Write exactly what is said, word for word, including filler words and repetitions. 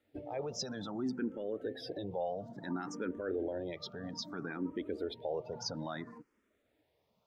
I would say there's always been politics involved, and that's been part of the learning experience for them because there's politics in life.